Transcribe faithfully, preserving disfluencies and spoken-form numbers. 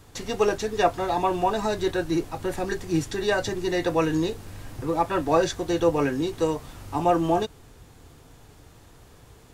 ঠিকই বলেছেন যে আপনার আমার মনে হয় যে এটা আপনার ফ্যামিলি থেকে হিস্টোরি আছেন কিনা এটা বলেননি এবং আপনার বয়স কত এটাও বলেননি। তো আমার মনে